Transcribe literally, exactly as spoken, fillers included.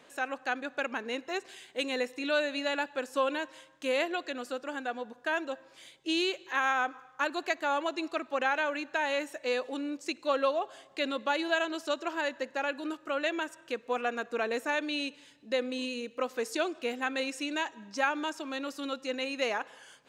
los cambios permanentes en el estilo de vida de las personas, que es lo que nosotros andamos buscando. Y uh, algo que acabamos de incorporar ahorita es eh, un psicólogo que nos va a ayudar a nosotros a detectar algunos problemas que por la naturaleza de mi, de mi profesión, que es la medicina, ya más o menos uno tiene idea,